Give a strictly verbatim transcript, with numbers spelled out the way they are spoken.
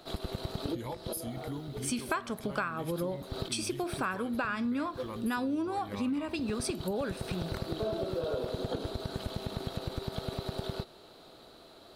Si fa troppo cavolo, ci si può fare un bagno na uno dei meravigliosi golfi.